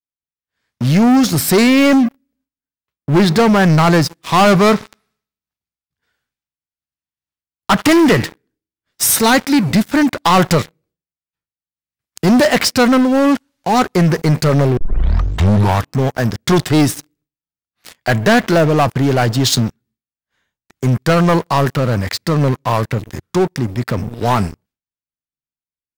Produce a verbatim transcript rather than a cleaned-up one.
use the same wisdom and knowledge, however, attended slightly different altar in the external world or in the internal world. Do not know. And the truth is, at that level of realization, internal altar and external altar, they totally become one.